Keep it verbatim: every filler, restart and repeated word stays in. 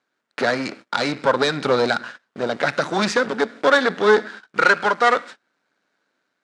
que hay ahí por dentro de la, de la casta judicial, porque por ahí le puede reportar